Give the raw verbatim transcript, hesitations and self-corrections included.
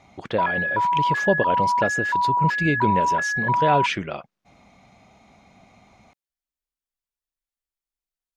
besuchte er eine öffentliche Vorbereitungsklasse für zukünftige Gymnasiasten und Realschüler.